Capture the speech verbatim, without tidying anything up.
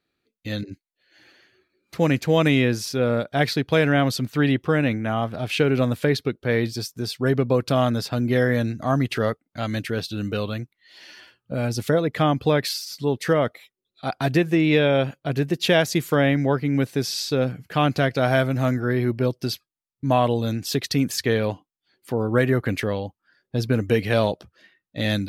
in twenty twenty is uh, actually playing around with some three D printing. Now I've, I've showed it on the Facebook page, this, this Reba Botan, this Hungarian army truck I'm interested in building. Uh, it's a fairly complex little truck. I, I did the, uh, I did the chassis frame working with this uh, contact I have in Hungary who built this model in sixteenth scale for radio control. Has been a big help. And